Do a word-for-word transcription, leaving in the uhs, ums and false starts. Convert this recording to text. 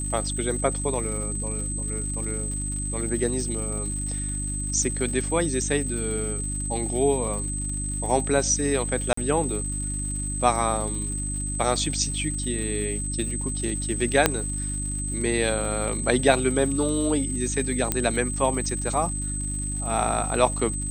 enfin ce que j'aime pas trop dans le dans le dans le dans le dans le véganisme, euh, c'est que des fois ils essayent de, en gros, euh, remplacer en fait la viande par un par un substitut qui est qui est du coup qui est qui est vegan, mais euh, bah, ils gardent le même nom, ils essaient de garder la même forme, et cetera. Euh, alors que